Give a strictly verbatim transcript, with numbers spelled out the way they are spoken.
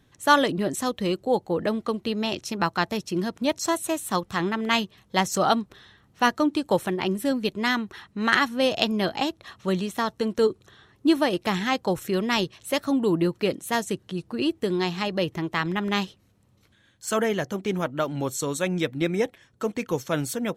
Do lợi nhuận sau thuế của cổ đông công ty mẹ trên báo cáo tài chính hợp nhất soát xét sáu tháng năm nay là số âm, và công ty cổ phần Ánh Dương Việt Nam mã vê en ét với lý do tương tự. Như vậy, cả hai cổ phiếu này sẽ không đủ điều kiện giao dịch ký quỹ từ ngày hai mươi bảy tháng tám năm nay. Sau đây là thông tin hoạt động một số doanh nghiệp niêm yết. Công ty cổ phần xuất nhập